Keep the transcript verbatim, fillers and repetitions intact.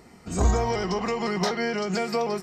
Ну давай попробуй поберет, не снова